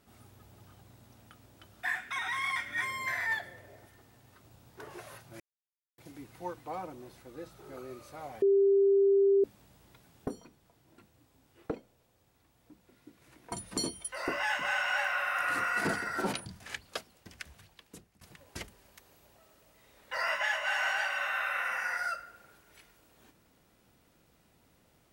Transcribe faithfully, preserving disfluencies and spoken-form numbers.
It can be Fort Bottom is for this to go inside.